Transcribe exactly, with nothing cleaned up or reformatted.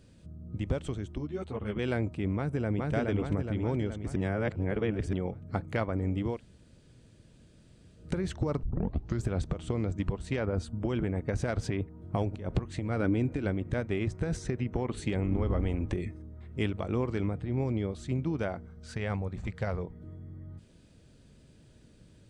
Diversos estudios revelan que más de la mitad de los matrimonios que señala Dagmar enseñó acaban en divorcio. Tres cuartos de las personas divorciadas vuelven a casarse, aunque aproximadamente la mitad de estas se divorcian nuevamente. El valor del matrimonio, sin duda, se ha modificado.